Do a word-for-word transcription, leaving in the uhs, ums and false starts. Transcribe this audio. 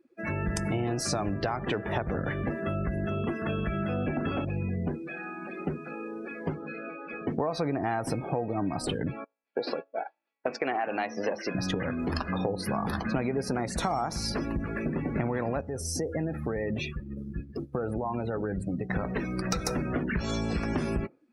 and some Doctor Pepper. We're also going to add some whole ground mustard, just like that. That's going to add a nice zestiness to our coleslaw. So now give this a nice toss, and we're going to let this sit in the fridge for as long as our ribs need to cook.